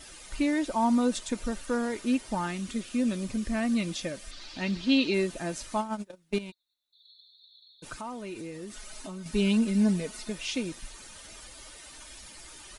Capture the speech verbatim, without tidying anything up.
appears almost to prefer equine to human companionship, and he is as fond of being the collie is of being in the midst of sheep.